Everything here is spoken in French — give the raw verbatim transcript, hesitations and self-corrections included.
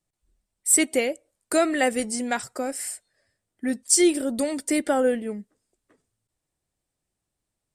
C'était, comme l'avait dit Marcof, le tigre dompté par le lion.